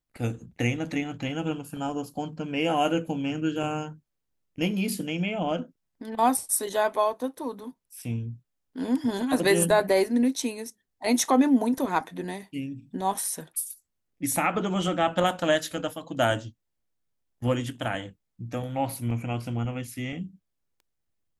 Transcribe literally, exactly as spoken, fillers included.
Ca- Treina, treina, treina, pra no final das contas, meia hora comendo já. Nem isso, nem meia hora. Nossa, já volta tudo. Sim. Uhum, às vezes dá Sábado, dez minutinhos. A gente come muito rápido, né? sim. Nossa. E sábado eu vou jogar pela Atlética da faculdade, vôlei de praia. Então, nossa, meu final de semana vai ser.